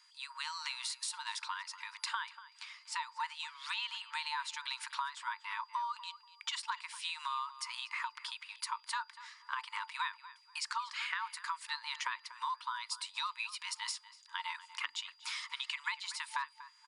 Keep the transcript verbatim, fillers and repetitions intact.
you will lose some of those clients over time. So whether you really, really are struggling for clients right now, or you'd just like a few more to help keep you topped up, I can help you out. It's called How to Confidently Attract More Clients to Your Beauty Business. I know, catchy. And you can register for